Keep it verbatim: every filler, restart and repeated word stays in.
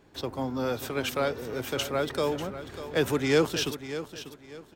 Zo kan uh, vers, fruit, uh, vers fruit komen. En voor de jeugd is het...